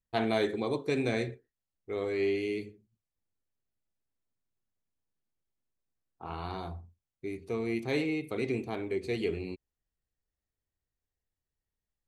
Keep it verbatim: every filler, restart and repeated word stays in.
Thành này cũng ở Bắc Kinh này. Rồi. À, thì tôi thấy vật lý Trường Thành được xây dựng